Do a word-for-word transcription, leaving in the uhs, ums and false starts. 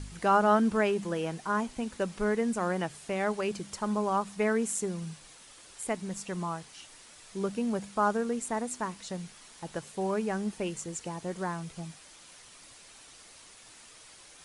got on bravely, and I think the Burdens are in a fair way to tumble off very soon," said Mister March, looking with fatherly satisfaction at the four young faces gathered round him.